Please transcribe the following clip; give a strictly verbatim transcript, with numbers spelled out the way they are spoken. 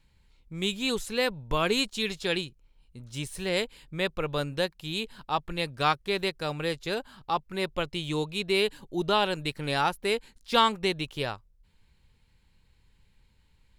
मिगी उसलै बड़ी चिढ़ चढ़ी जिसलै में प्रबंधक गी अपने गाह्कै दे कमरे च अपने प्रतियोगी दे उद्हारण दिक्खने आस्तै झांकदे दिक्खेआ।